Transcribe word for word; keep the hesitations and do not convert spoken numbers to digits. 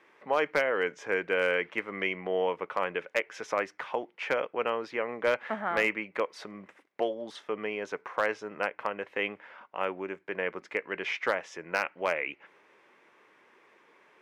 My parents had uh, given me more of a kind of exercise culture when I was younger. Uh-huh. Maybe got some balls for me as a present, that kind of thing. I would have been able to get rid of stress in that way.